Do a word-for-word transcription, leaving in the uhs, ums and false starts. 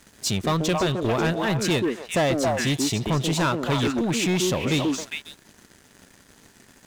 警方侦办国安案件，在紧急情况之下可以不需手令。